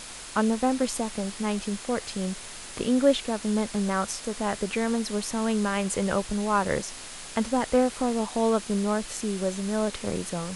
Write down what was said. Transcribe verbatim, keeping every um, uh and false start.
On November second, nineteen fourteen, the English government announced that the Germans were sowing mines in open waters, and that therefore the whole of the North Sea was a military zone.